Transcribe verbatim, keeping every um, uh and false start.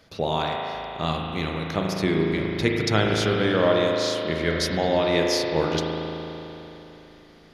apply. Um, you know, when it comes to, you know, take the time to survey your audience. If you have a small audience or just